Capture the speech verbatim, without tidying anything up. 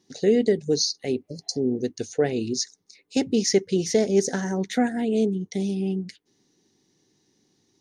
Included was a button with the phrase, "Hippy Sippy says I'll try anything."